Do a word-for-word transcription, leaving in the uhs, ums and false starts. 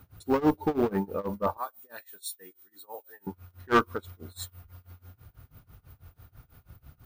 Slow cooling of the hot gaseous state results in pure crystals.